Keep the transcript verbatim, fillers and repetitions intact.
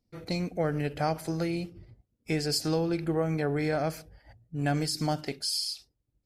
ornithophyly is a slowly growing area of numismatics.